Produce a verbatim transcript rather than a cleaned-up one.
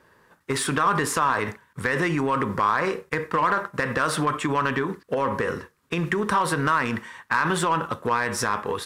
is to now decide whether you want to buy a product that does what you want to do or build. In two thousand nine, Amazon acquired Zappos.